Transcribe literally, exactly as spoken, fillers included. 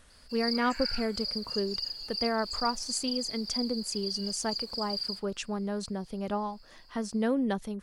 We are now prepared to conclude that there are processes and tendencies in the psychic life of which one knows nothing at all, has known nothing